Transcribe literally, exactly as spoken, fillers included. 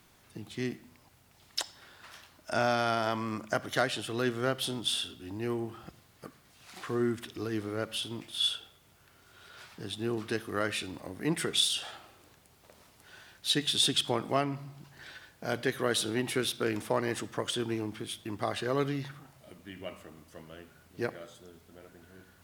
Thank you. Um, applications for leave of absence. Nil approved leave of absence. There's nil declaration of interest. Six to six point one, uh, declaration of interest being financial proximity and impartiality. It'd be one from, from me. Yep. The matter being heard.